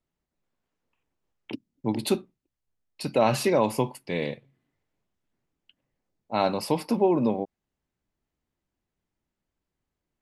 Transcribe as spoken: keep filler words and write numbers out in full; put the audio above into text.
僕ちょ、ちょっと足が遅くて、あの、ソフトボールの